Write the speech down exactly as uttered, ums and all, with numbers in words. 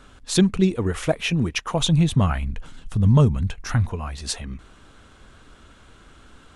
simply a reflection which, crossing his mind, for the moment tranquilizes him.